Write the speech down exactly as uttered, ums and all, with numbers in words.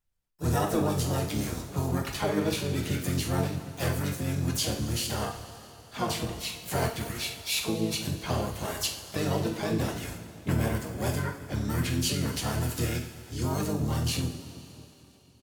Without the ones like you, who work tirelessly to keep things running, everything would suddenly stop. Hospitals, factories, schools, and power plants, they all depend on you. No matter the weather, emergency, or time of day, you're the ones who